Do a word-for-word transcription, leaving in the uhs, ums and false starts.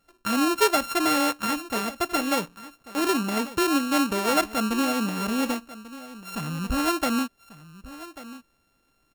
അഞ്ചു വർഷമായ ആ സ്റ്റാർട്ടപ്പല്ലേ ഒരു multi million dollar കമ്പനിയായി മാറിയത്. സംഭവം തന്നെ സംഭവം തന്നെ